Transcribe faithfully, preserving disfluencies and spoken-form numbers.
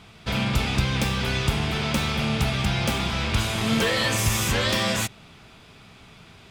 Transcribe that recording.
This is